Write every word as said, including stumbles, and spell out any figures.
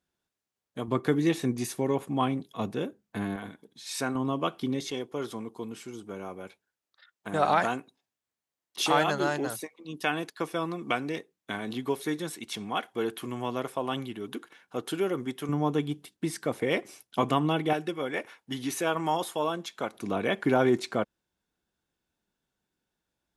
Ya, bakabilirsin. This War of Mine adı. Eee, sen ona bak, yine şey yaparız, onu konuşuruz beraber. Ya, Eee, ay ben şey Aynen, abi, o aynen. senin internet kafe anın bende, eee, League of Legends için var. Böyle turnuvalara falan giriyorduk. Hatırlıyorum, bir turnuvada gittik biz kafeye. Adamlar geldi böyle bilgisayar, mouse falan çıkarttılar ya. Klavye çıkart